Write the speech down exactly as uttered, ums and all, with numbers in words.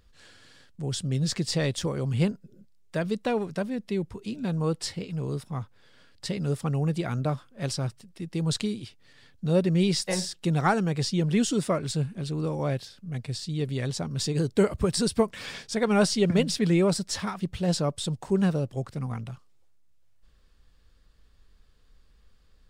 vores mennesketerritorium hen, der vil, der, der vil det jo på en eller anden måde tage noget fra, tage noget fra nogle af de andre. Altså, det, det er måske noget af det mest ja. generelle, man kan sige om livsudfoldelse. Altså udover at man kan sige, at vi alle sammen med sikkerhed dør på et tidspunkt, så kan man også sige, at mens vi lever, så tager vi plads op, som kunne have været brugt af nogle andre.